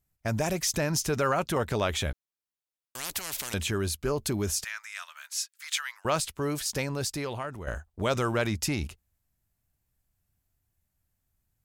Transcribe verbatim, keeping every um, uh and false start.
And that extends to their outdoor collection. Their outdoor furniture is built to withstand the elements, featuring rust-proof stainless steel hardware, weather-ready teak,